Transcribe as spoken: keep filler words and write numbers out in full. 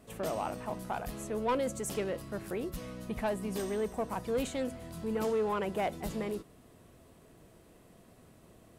for a lot of health products. So one is just give it for free, because these are really poor populations. We know we want to get as many